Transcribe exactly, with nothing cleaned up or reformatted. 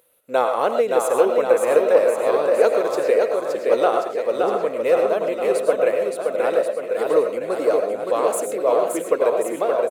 நான் ஆன்லைன்ல செலவு பண்ற நேரத்தை நேரத்தையா குறைச்சிட்டேன் குறைச்சிட்டேன் எல்லாம் எல்லாம் மணி நேரம் தான் யூஸ் பண்றேன் யூஸ் பண்றேன் எவ்வளவு நிம்மதியாகவும் பாசிட்டிவாகவும் ஃபீல் பண்றேன் தெரியுமா?